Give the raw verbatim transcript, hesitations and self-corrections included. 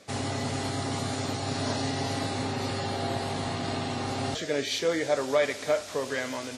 I'm going to show you how to write a cut program on the